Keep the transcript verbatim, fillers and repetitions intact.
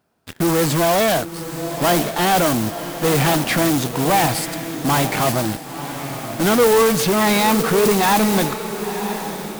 to Israel. Like Adam, they have transgressed my covenant. In other words, here I am creating Adam the